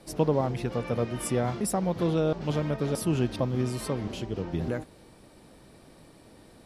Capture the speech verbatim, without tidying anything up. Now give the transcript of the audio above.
Spodobała mi się ta tradycja i samo to, że możemy też służyć Panu Jezusowi przy grobie.